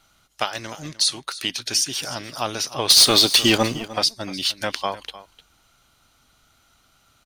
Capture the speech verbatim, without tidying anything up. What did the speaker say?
Bei einem Umzug bietet es sich an, alles auszusortieren, was man nicht mehr braucht.